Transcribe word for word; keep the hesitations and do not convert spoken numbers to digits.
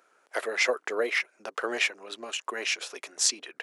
After a short duration, the permission was most graciously conceded.